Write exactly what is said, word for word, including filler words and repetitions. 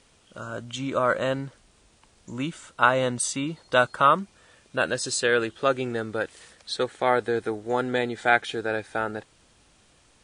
uh, G R N Leaf Inc dot com. Not necessarily plugging them, but so far they're the one manufacturer that I found that